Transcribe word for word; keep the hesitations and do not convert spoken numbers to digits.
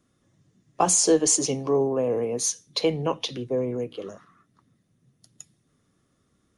Bus services in rural areas tend not to be very regular.